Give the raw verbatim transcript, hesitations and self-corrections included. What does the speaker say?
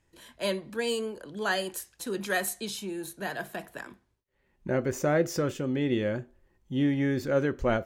and bring light to address issues that affect them. Now, besides social media, you use other platforms